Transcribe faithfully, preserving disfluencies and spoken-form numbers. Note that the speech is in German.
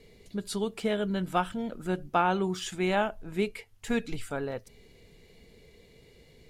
Mit zurückkehrenden Wachen wird Barlow schwer, Vic tödlich verletzt.